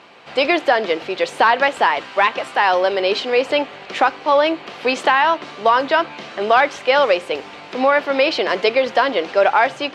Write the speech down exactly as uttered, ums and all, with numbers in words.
Digger's Dungeon features side-by-side, bracket-style elimination racing, truck pulling, freestyle, long jump, and large-scale racing. For more information on Digger's Dungeon, go to R C